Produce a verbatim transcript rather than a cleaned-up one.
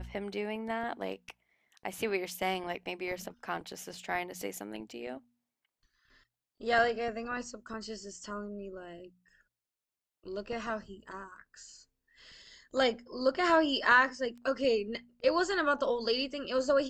of him doing that. Like, I see what you're saying. Like, maybe your subconscious is trying to say something to you. Yeah, like, I think my subconscious is telling me, like, look at how he acts. Like, look at how he acts. Like, okay, n- it wasn't about the old lady thing. It was the way